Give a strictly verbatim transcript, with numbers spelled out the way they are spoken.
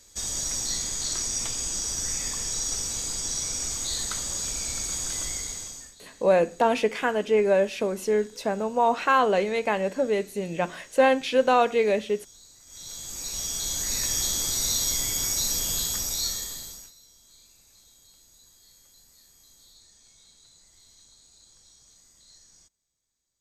我当时看的这个手心全都冒汗了，因为感觉特别紧张。虽然知道这个是，